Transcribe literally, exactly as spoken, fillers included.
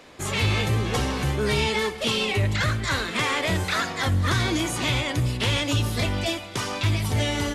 Little Peter uh-uh, had an uh upon his hand, and he flicked it, and it flew.